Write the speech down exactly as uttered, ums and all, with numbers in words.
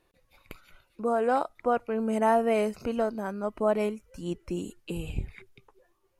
Voló por primera vez pilotado por el Tte.